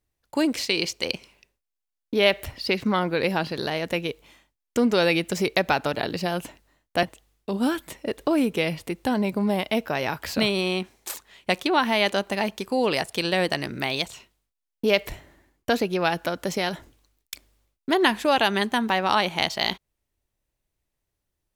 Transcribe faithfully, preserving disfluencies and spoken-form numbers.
Kuinka siistiä? Jep, siis mä oon kyllä ihan silleen jotenkin, tuntuu jotenkin tosi epätodelliselta. Tai että what? Että oikeesti, tää on niinku meidän eka jakso. Niin. Ja kiva hei, että olette kaikki kuulijatkin löytänyt meidät. Jep, tosi kiva, että olette siellä. Mennäänkö suoraan meidän tämän päivän aiheeseen?